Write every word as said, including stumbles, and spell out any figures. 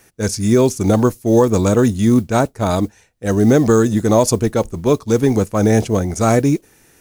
That's yields, the number four, the letter U dot com. And remember, you can also pick up the book, Living with Financial Anxiety.